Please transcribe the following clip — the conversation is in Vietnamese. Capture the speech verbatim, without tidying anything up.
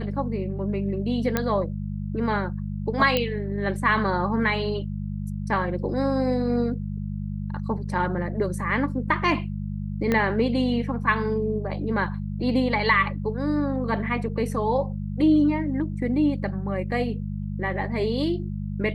không thì một mình mình đi cho nó rồi. Nhưng mà cũng may làm sao mà hôm nay trời nó cũng à, không phải trời mà là đường xá nó không tắc ấy, nên là mới đi phăng phăng vậy. Nhưng mà đi đi lại lại cũng gần hai chục cây số đi nhá, lúc chuyến đi tầm mười cây là đã thấy